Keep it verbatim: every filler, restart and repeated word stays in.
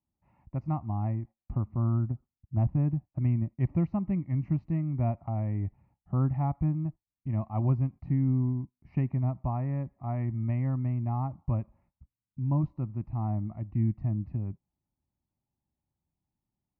that's not my preferred method. I mean, if there's something interesting that I heard happen, you know, I wasn't too shaken up by it, I may or may not, but most of the time I do tend to